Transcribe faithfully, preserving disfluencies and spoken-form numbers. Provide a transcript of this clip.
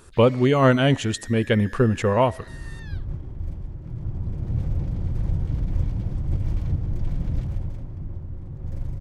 but we aren't anxious to make any premature offer.